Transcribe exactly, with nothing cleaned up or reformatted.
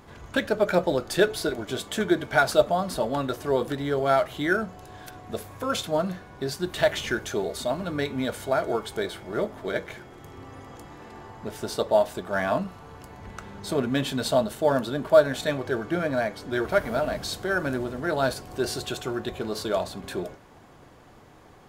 Picked up a couple of tips that were just too good to pass up on, so I wanted to throw a video out here. The first one is the texture tool. So I'm going to make me a flat workspace real quick. Lift this up off the ground. Someone had mentioned this on the forums. I didn't quite understand what they were doing, and I, they were talking about it, and I experimented with it and realized this is just a ridiculously awesome tool.